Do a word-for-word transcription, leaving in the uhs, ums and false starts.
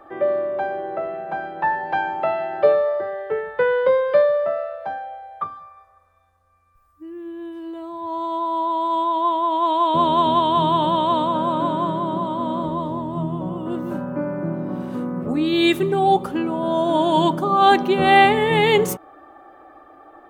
We've no cloak against